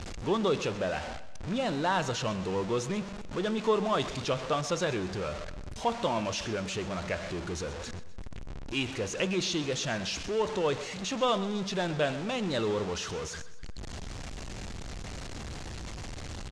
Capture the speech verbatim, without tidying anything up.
Gondolj csak bele, milyen lázasan dolgozni, vagy amikor majd kicsattansz az erőtől. Hatalmas különbség van a kettő között. Étkezz egészségesen, sportolj, és ha valami nincs rendben, menj el orvoshoz.